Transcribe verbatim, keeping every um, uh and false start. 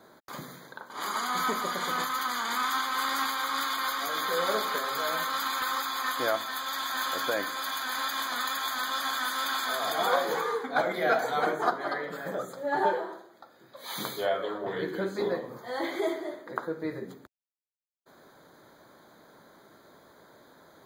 Yeah, I think. Oh yeah, that was very nice. Yeah, they're way it could be the. It could be the.